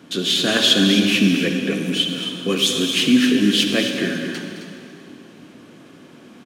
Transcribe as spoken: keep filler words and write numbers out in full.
assassination victims was the chief inspector